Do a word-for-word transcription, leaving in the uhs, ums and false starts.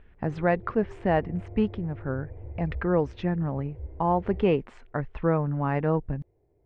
As Redcliffe said in speaking of her, and girls generally, all the gates are thrown wide open.